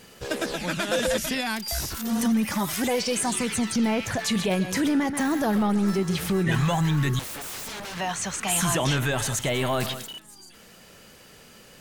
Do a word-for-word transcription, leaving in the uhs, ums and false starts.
C'est Axe. Ton écran Full H D cent sept centimètres, tu le gagnes tous les matins dans le morning de Diffoul. Le morning de Diffoul. six heures sur Skyrock. six heures neuf heures sur Skyrock.